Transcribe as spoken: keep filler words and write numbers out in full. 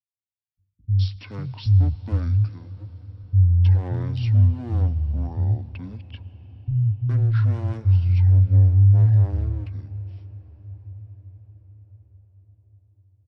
Stacks the bacon, ties a rope round it, and drags someone behind it.